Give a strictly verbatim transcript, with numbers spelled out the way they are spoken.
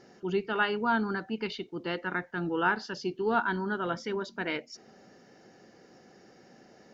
Deposita l'aigua en una pica xicoteta rectangular se situa en una de les seues parets.